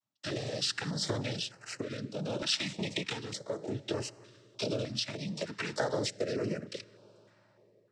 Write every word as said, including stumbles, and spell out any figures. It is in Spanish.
Las canciones suelen tener significados ocultos que deben ser interpretados por el oyente.